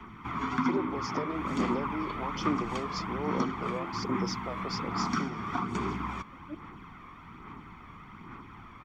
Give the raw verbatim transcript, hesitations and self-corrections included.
Philip was standing on the levee, watching the waves roll over the rocks and the splashes of steam.